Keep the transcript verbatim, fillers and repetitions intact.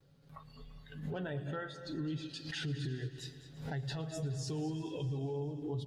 When I first reached true to it, I thought the soul of the world was